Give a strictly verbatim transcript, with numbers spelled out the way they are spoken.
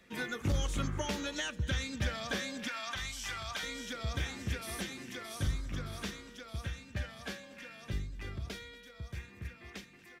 In the force and bone, and that's danger. Danger. Danger. Danger. Danger. Danger.